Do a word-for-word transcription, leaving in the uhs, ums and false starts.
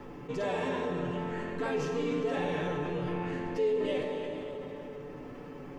Den, každý den, ty mě